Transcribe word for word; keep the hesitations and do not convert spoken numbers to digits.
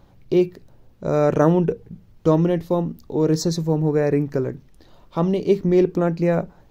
एक round dominant form और recessive form हो गया रिंग कलर्ड। हमने एक मेल प्लांट लिया